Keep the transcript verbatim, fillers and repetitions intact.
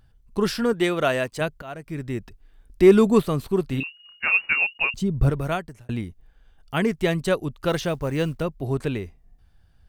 कृष्णदेवरायाच्या कारकिर्दीत तेलुगू संस्कृती ची भरभराट झाली आणि त्यांच्या उत्कर्षापर्यंत पोहोचले.